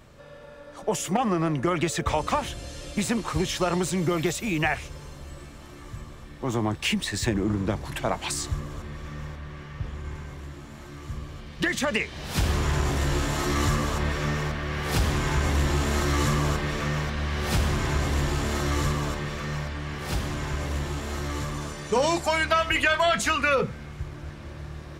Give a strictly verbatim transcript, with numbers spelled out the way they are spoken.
Osmanlı'nın gölgesi kalkar, bizim kılıçlarımızın gölgesi iner. O zaman kimse seni ölümden kurtaramaz. Geç hadi! Doğu koyundan bir gemi açıldı.